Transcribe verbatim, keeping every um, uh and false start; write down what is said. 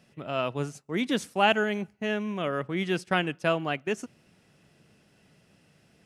Uh, was were you just flattering him, or were you just trying to tell him like this?